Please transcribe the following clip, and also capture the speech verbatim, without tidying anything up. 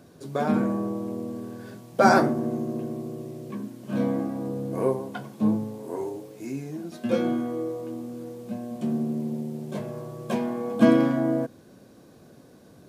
By bound, oh, oh, oh, he is bound.